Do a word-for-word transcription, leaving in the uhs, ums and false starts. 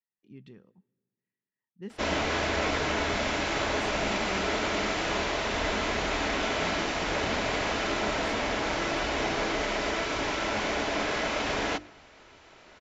you do. This is